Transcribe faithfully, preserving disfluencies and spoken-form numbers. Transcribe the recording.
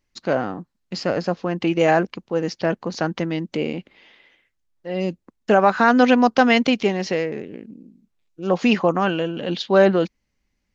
busca esa, esa fuente ideal que puede estar constantemente eh, trabajando remotamente y tienes eh, lo fijo, ¿no? El, el, el sueldo,